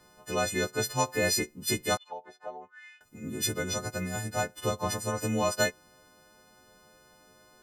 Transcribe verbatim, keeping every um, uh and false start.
ammattilaisia, jotka sitten hakee sitten sit jatko-opiskeluun Sibelius Akatemiaan tai Työkansallisraadioon muualle tai